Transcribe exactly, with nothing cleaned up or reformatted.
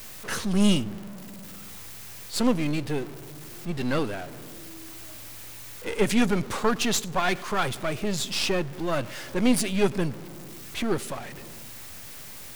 clean. Some of you need to, need to know that. If you have been purchased by Christ, by his shed blood, that means that you have been purified.